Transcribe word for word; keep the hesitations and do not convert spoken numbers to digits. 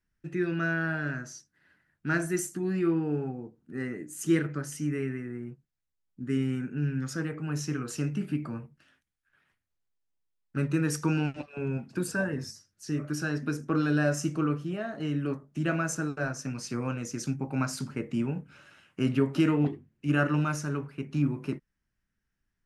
sentido más, más de estudio eh, cierto, así de, de, de, de, mm, no sabría cómo decirlo, científico. ¿Me entiendes? Como tú sabes, sí, tú sabes, pues por la, la psicología eh, lo tira más a las emociones y es un poco más subjetivo. Eh, yo quiero tirarlo más al objetivo, que